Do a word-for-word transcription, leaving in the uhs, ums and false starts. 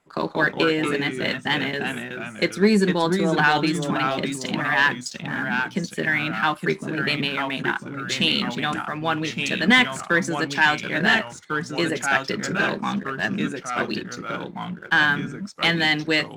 cohort, cohort is, and if it then is, then is it's reasonable, it's reasonable to allow these twenty kids to interact, to interact um, considering uh, how frequently considering they may or may not change, you know, from one week change, to the next, you know, versus a child care that is expected to go longer than a week. Um, and then with